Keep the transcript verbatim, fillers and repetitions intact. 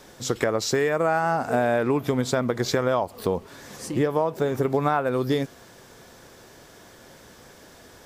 So che alla sera, eh, l'ultimo mi sembra che sia alle otto. Sì. Io a volte nel tribunale l'udienza